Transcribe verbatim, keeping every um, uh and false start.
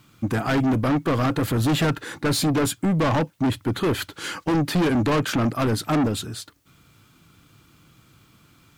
Der eigene Bankberater versichert, dass sie das überhaupt nicht betrifft und hier in Deutschland alles anders ist.